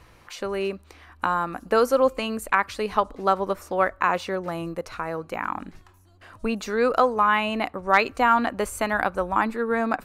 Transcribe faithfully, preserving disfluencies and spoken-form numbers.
Actually, um, those little things actually help level the floor as you're laying the tile down. We drew a line right down the center of the laundry room